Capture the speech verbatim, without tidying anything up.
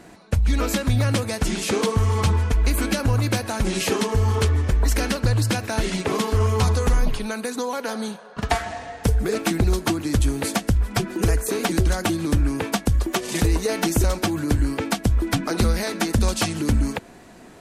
You know, say me, I no get it, show. If you get money, better me, show. This cannot be this scatter ego. Out the ranking, and there's no other me. Make you no go the Jones. Like say you drag it, Lulu. You hear the sample, Lulu. And your head, they touch it, Lulu.